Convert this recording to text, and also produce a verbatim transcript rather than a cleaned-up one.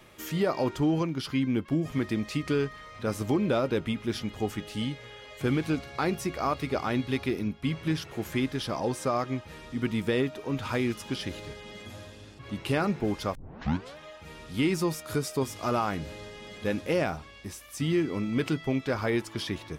vier Autoren geschriebene Buch mit dem Titel »Das Wunder der biblischen Prophetie« vermittelt einzigartige Einblicke in biblisch-prophetische Aussagen über die Welt- und Heilsgeschichte. Die Kernbotschaft: Jesus Christus allein, denn er ist Ziel und Mittelpunkt der Heilsgeschichte.